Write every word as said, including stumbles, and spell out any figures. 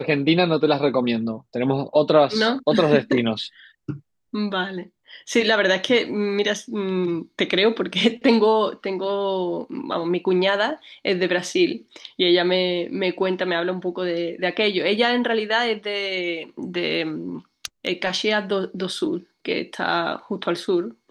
Argentina no te las recomiendo. Tenemos otros, ¿no? otros destinos. Vale. Sí, la verdad es que, mira, mm, te creo porque tengo, tengo, vamos, mi cuñada es de Brasil y ella me, me cuenta, me habla un poco de, de aquello. Ella en realidad es de, de mm, eh, Caxias do, do Sul, que está justo al sur.